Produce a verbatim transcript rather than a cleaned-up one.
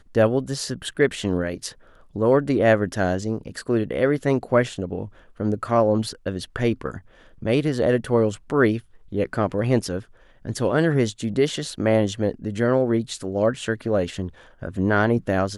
doubled the subscription rates, lowered the advertising, excluded everything questionable from the columns of his paper, made his editorials brief yet comprehensive, until under his judicious management the journal reached a large circulation of ninety thousand